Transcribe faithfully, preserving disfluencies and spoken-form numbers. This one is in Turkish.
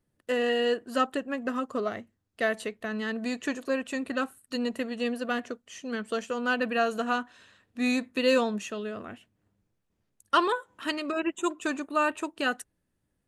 e, zapt etmek daha kolay gerçekten. Yani büyük çocukları çünkü laf dinletebileceğimizi ben çok düşünmüyorum. Sonuçta onlar da biraz daha büyüyüp birey olmuş oluyorlar. Ama hani böyle çok çocuklar çok yatkın.